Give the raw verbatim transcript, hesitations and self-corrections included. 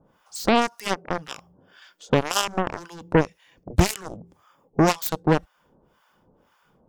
Setiap Anda selama Anda belum uang sekuat